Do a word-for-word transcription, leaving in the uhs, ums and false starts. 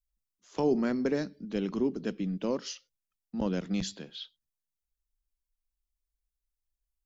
Fou membre del grup de pintors modernistes.